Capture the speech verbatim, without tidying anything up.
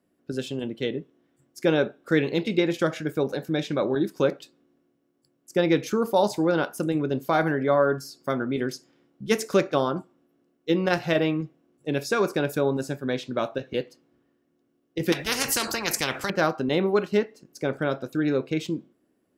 position indicated. It's going to create an empty data structure to fill with information about where you've clicked. It's going to get true or false for whether or not something within five hundred yards, five hundred meters, gets clicked on in that heading, and if so, it's going to fill in this information about the hit. If it did hit something, it's going to print out the name of what it hit. It's going to print out the three D location